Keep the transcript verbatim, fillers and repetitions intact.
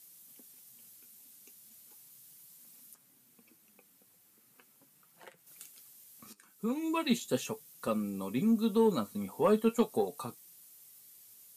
ふんわりした食感のリングドーナツにホワイトチョコをか